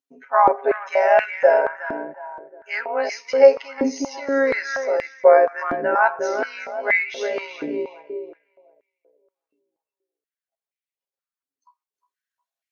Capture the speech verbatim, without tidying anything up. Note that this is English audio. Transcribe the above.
propaganda. It was taken seriously by the Nazi regime.